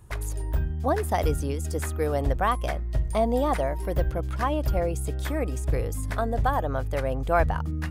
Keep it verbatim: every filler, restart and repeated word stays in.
One side is used to screw in the bracket, and the other for the proprietary security screws on the bottom of the Ring doorbell.